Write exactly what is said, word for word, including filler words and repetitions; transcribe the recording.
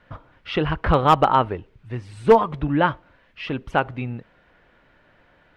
של הכרה בעוול, וזו הגדולה של פסק דין